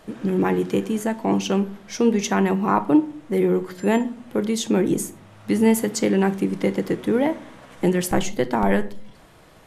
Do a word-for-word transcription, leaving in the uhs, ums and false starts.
normaliteti i zakonshëm, shumë dyqane u hapën dhe ju rikthyen përditshmërisë. Bizneset çelën aktivitetet e tyre, e ndërsa qytetarët